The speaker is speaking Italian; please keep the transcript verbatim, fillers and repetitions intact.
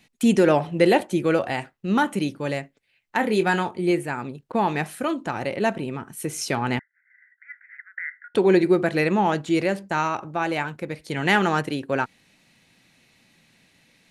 Titolo dell'articolo è Matricole. Arrivano gli esami. Come affrontare la prima sessione. Tutto quello di cui parleremo oggi in realtà vale anche per chi non è una matricola.